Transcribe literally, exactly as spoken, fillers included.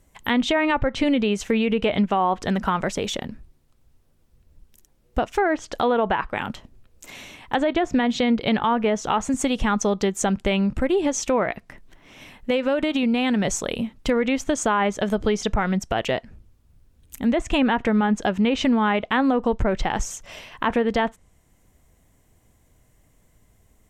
and sharing opportunities for you to get involved in the conversation. But first, a little background. As I just mentioned, in August, Austin City Council did something pretty historic. They voted unanimously to reduce the size of the police department's budget. And this came after months of nationwide and local protests after the death